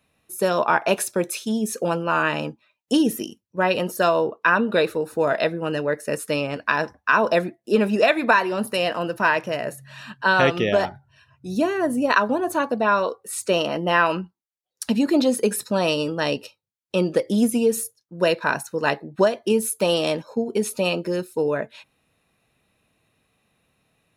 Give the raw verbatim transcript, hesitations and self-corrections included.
sell our expertise online easy, right? And so I'm grateful for everyone that works at Stan. I, I'll every, interview everybody on Stan on the podcast. Um, Heck yeah. But yes, yeah, I want to talk about Stan. Now, if you can just explain, like, in the easiest way possible, like, what is Stan? Who is Stan good for?